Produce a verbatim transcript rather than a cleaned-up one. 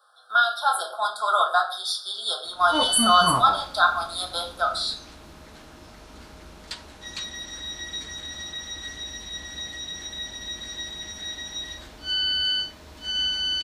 مرکز کنترل و پیشگیری بیماری سازمان جهانی بهداشت.